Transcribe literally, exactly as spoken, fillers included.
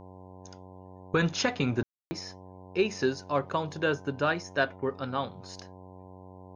When checking the dice, aces are counted as the dice that were announced.